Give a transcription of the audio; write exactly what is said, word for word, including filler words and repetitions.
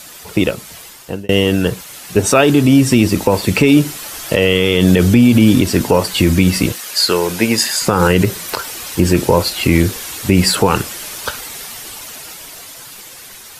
theta, and then the side D C is equals to K and the B D is equals to B C. So this side is equals to this one.